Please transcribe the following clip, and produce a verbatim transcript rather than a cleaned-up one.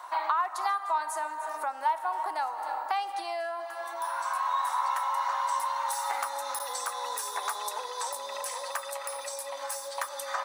Archana Konsam from Laifang Kuno. Thank you.